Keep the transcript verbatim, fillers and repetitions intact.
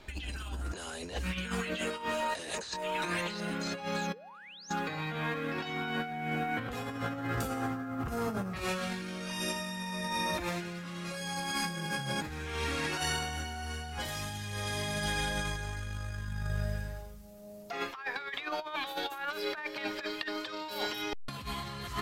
Nine X.